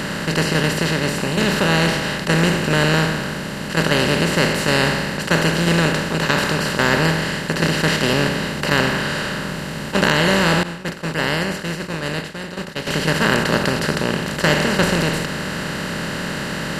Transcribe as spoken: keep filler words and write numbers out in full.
ist das juristische Wissen hilfreich, damit man Verträge, Gesetze, Strategien und, und Haftungsfragen natürlich verstehen kann. Und alle haben mit Compliance, Risikomanagement und rechtlicher Verantwortung zu tun. Zweitens, was sind jetzt